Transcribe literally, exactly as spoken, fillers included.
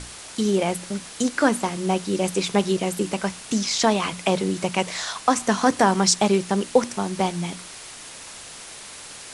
érezd, úgy igazán megérezd és megérezzétek a ti saját erőiteket, azt a hatalmas erőt, ami ott van benned.